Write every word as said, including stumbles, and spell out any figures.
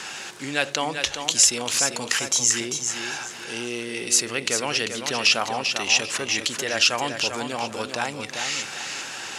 Une attente qui s'est enfin concrétisée. Et c'est vrai qu'avant, j'habitais en Charente et chaque fois que je quittais la Charente pour venir en Bretagne,